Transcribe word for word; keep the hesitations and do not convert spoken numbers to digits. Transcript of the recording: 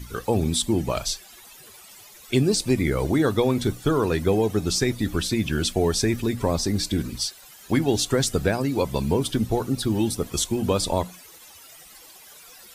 your own school bus. In this video, we are going to thoroughly go over the safety procedures for safely crossing students. We will stress the value of the most important tools that the school bus offers.